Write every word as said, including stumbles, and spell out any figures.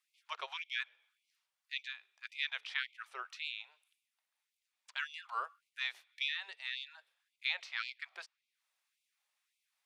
look a little bit into at the end of chapter thirteen. And remember, they've been in Antioch and